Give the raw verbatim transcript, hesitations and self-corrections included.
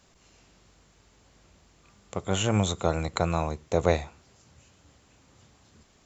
покажи музыкальные каналы тв